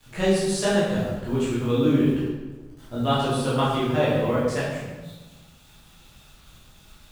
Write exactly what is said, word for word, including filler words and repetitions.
The case of Seneca, to which we have alluded, and that of Sir Matthew Hale are exceptions.